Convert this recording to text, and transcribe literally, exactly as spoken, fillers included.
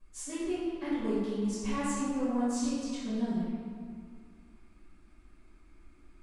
Sleeping and waking is passing from one state to another.